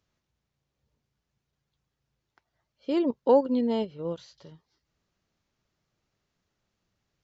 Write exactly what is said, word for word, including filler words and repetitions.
фильм огненные версты